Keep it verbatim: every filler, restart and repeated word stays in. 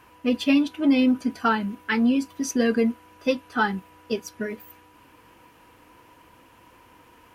They changed the name to Time and used the slogan "Take Time, it's proof".